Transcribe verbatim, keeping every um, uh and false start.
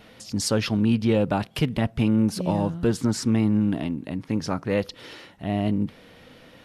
in social media about kidnappings yeah. of businessmen and, and things like that. And